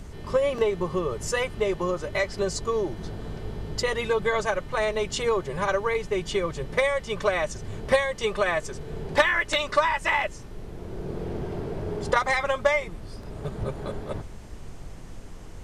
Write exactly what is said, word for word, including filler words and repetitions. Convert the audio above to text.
Clean neighborhoods, safe neighborhoods, and excellent schools. Tell these little girls how to plan their children, how to raise their children. Parenting classes, parenting classes, parenting classes! Stop having them babies.